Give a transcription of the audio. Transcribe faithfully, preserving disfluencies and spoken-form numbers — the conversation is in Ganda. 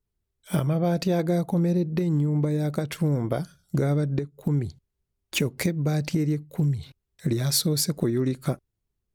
Amabaati agaakomeredde ennyumba ya Katumba gaabadde kkumi kyokka ebbaati ery'ekkumi lyasoose kuyulika.